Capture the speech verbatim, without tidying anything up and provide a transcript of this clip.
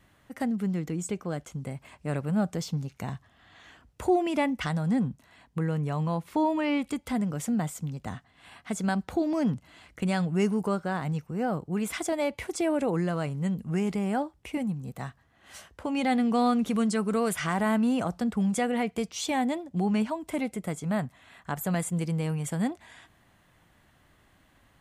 하는 분들도 있을 것 같은데 여러분은 어떠십니까? 폼이란 단어는 물론 영어 폼을 뜻하는 것은 맞습니다. 하지만 폼은 그냥 외국어가 아니고요. 우리 사전에 표제어로 올라와 있는 외래어 표현입니다. 폼이라는 건 기본적으로 사람이 어떤 동작을 할 때 취하는 몸의 형태를 뜻하지만 앞서 말씀드린 내용에서는